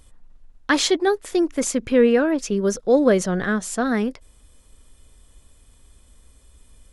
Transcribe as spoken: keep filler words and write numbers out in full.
I should not think the superiority was always on our side.